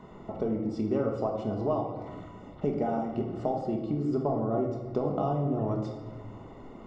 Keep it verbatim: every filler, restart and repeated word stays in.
Up there you can see their reflection as well. Hey guy, getting falsely accused is a bummer, right? Don't I know it?